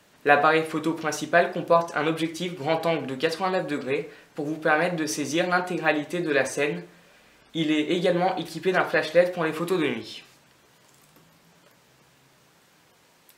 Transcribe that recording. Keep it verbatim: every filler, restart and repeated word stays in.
L'appareil photo principal comporte un objectif grand angle de quatre-vingt-neuf degrés pour vous permettre de saisir l'intégralité de la scène. Il est également équipé d'un flash L E D pour les photos de nuit.